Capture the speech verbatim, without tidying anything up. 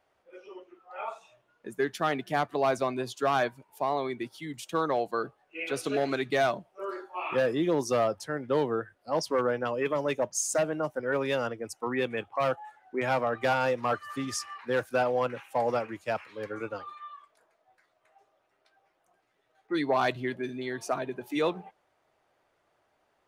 as they're trying to capitalize on this drive following the huge turnover just a moment ago. Yeah, Eagles uh, turned it over elsewhere right now. Avon Lake up seven nothing early on against Berea Mid Park. We have our guy, Mark Thies, there for that one. Follow that recap later tonight. Three wide here to the near side of the field.